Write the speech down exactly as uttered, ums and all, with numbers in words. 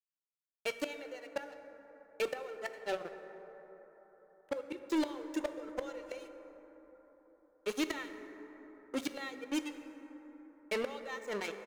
e temedere kala e dawal gaɗagal ngal to diptinowo cuɓagol hoore leydi e hitande ujunaje ɗiɗi e nogas e nayyi